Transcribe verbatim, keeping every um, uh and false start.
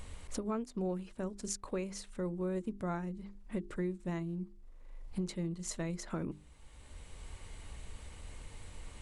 So once more he felt his quest for a worthy bride had proved vain, and turned his face home.